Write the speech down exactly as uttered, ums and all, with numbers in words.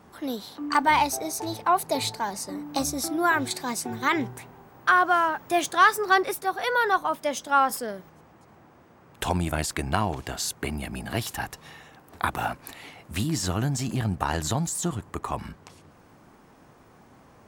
Nicht. Aber es ist nicht auf der Straße. Es ist nur am Straßenrand. Aber der Straßenrand ist doch immer noch auf der Straße. Tommy weiß genau, dass Benjamin recht hat. Aber wie sollen sie ihren Ball sonst zurückbekommen?